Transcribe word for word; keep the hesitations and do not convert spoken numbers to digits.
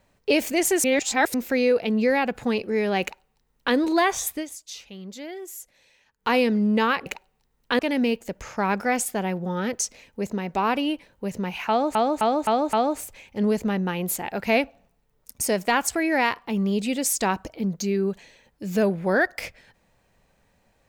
If this is your chart for you and you're at a point where you're like, unless this changes, I am not I'm going to make the progress that I want with my body, with my health, health, health, health, and with my mindset, okay? So if that's where you're at, I need you to stop and do the work